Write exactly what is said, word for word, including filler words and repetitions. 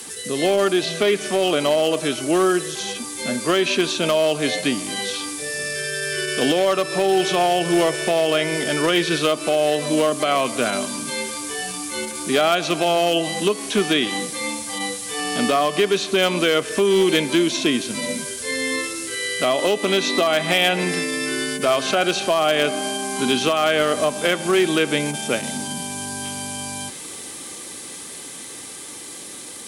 The Lord is faithful in all of his words and gracious in all his deeds. The Lord upholds all who are falling and raises up all who are bowed down. The eyes of all look to thee, and thou givest them their food in due season. Thou openest thy hand, thou satisfiest the desire of every living thing.